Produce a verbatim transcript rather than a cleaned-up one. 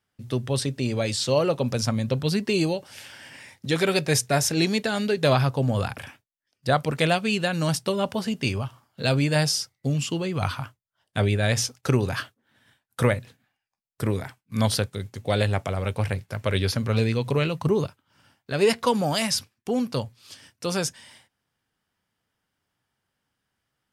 positiva y solo con pensamiento positivo, yo creo que te estás limitando y te vas a acomodar. Ya, porque la vida no es toda positiva. La vida es un sube y baja. La vida es cruda, cruel, cruda. No sé cuál es la palabra correcta, pero yo siempre le digo cruel o cruda. La vida es como es, punto. Entonces,